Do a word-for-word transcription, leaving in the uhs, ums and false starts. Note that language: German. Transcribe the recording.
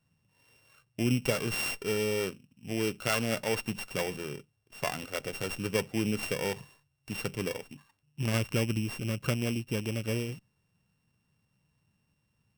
Und da ist äh, wohl keine Ausstiegsklausel verankert. Das heißt, Liverpool müsste auch die Schatulle aufmachen. Ja, ich glaube, die ist in der Premier League ja generell